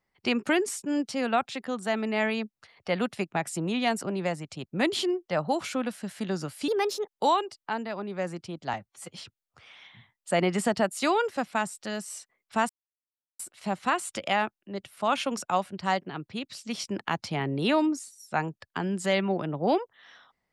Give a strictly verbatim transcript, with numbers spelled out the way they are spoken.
dem Princeton Theological Seminary, der Ludwig-Maximilians-Universität München, der Hochschule für Philosophie München und an der Universität Leipzig. Seine Dissertation verfasste, fast, verfasste er mit Forschungsaufenthalten am päpstlichen Athenaeum Sankt Anselmo in Rom